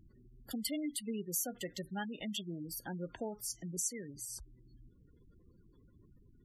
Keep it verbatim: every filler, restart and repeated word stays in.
continued to be the subject of many interviews and reports in the series.